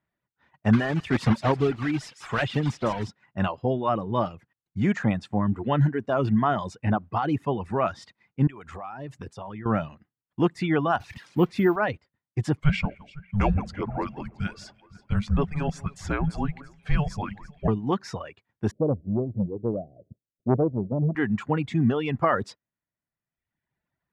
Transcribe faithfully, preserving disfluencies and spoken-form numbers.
And then through some elbow grease, fresh installs, and a whole lot of love, you transformed one hundred thousand miles and a body full of rust into a drive that's all your own. Look to your left. Look to your right. It's official. No one's gonna ride like this. There's nothing else that sounds like, feels like, or looks like the set of wheels in your garage. With over one hundred twenty-two million parts,